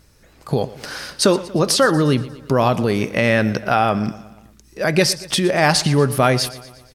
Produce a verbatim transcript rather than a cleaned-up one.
Cool. So let's start really broadly, and um, I guess to ask your advice